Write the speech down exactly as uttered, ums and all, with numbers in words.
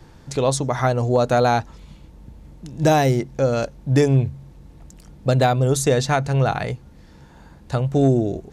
ที่อัลเลาะห์ซุบฮานะฮูวะตะอาลาได้เอ่อดึงบรรดามนุษยชาติทั้งหลายทั้งผู้